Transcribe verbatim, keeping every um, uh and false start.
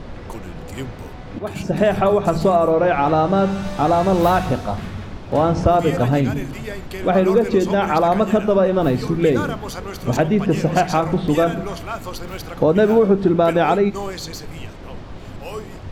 wax saxiixa waxa soo arooray calaamad calaamad laaxiqa oo aan saabiq ahayn waxay uga jeednaa calaamad ka daba imanayso leeyahay xadiidka saxiixa ku sugan oo nabigu wuxuu tilmaamay calayhi